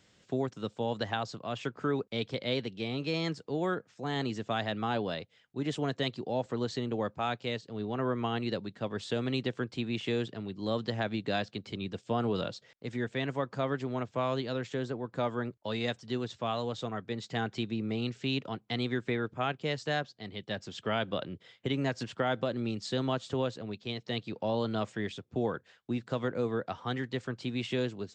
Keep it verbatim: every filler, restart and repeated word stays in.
fourth of the Fall of the House of Usher crew, a k a the Gangans, or Flannies if I had my way. We just want to thank you all for listening to our podcast, and we want to remind you that we cover so many different T V shows, and we'd love to have you guys continue the fun with us. If you're a fan of our coverage and want to follow the other shows that we're covering, all you have to do is follow us on our Bingetown T V main feed on any of your favorite podcast apps and hit that subscribe button. Hitting that subscribe button means so much to us, and we can't thank you all enough for your support. We've covered over one hundred different T V shows with